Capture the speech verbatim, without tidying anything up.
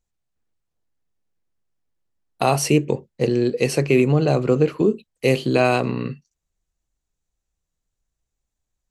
Ah, sí, po. El, esa que vimos, la Brotherhood, es la... mm,